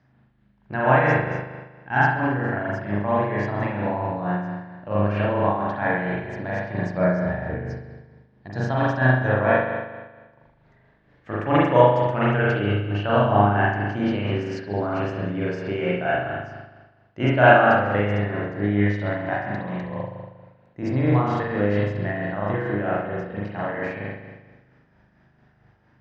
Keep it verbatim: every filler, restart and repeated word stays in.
Now why is this? Ask one of your friends and you'll probably hear something along the lines of a Michelle Obama tirade against Mexican-inspired snack foods. And to some extent, they're right. From twenty twelve to twenty thirteen, Michelle Obama enacted key changes to school lunches in the U S D A guidelines. These guidelines were phased in over three years starting back in twenty twelve. These new lunch stipulations demanded healthier food options and calorie restriction.